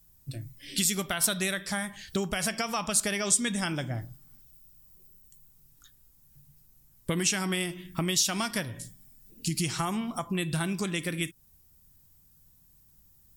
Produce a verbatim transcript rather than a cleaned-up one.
किसी को पैसा दे रखा है तो वो पैसा कब वापस करेगा उसमें ध्यान लगाए। परमेश्वर हमें हमें क्षमा करे क्योंकि हम अपने धन को लेकर के